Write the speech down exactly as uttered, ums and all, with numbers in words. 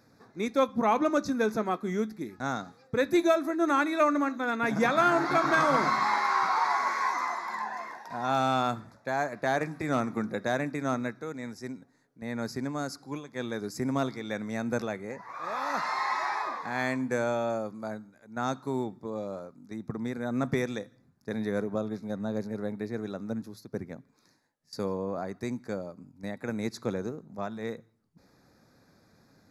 నీతో ఒక ప్రాబ్లం వచ్చింది తెలుసా మాకు యూత్ కి. ప్రతి గర్ల్ ఫ్రెండ్ నానిలా ఉండమంటున్నా అన్న, ఎలా ఉంటాం మేము? టారెంటినో అనుకుంటా, టారెంటినో అన్నట్టు నేను సిన్ నేను సినిమా స్కూల్కి వెళ్ళలేదు, సినిమాలకు వెళ్ళాను మీ అందరిలాగే. అండ్ నాకు ఇప్పుడు మీరు అన్న పేర్లే, చిరంజీవి గారు, బాలకృష్ణ గారు, నాగార్జున గారు, వెంకటేష్ గారు, వీళ్ళందరినీ చూస్తూ పెరిగాం. సో ఐ థింక్ నేను ఎక్కడ నేర్చుకోలేదు, వాళ్ళే